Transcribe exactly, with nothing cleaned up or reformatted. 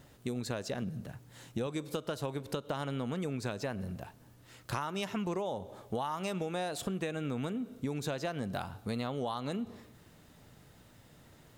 용서하지 않는다. 여기 붙었다 저기 붙었다 하는 놈은 용서하지 않는다. 감히 함부로 왕의 몸에 손대는 놈은 용서하지 않는다. 왜냐하면 왕은